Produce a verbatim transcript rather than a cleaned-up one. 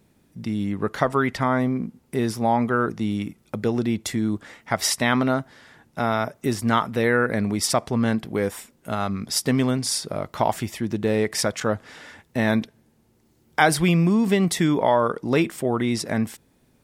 the recovery time is longer, the ability to have stamina uh, is not there, and we supplement with um, stimulants, uh, coffee through the day, et cetera. And as we move into our late forties and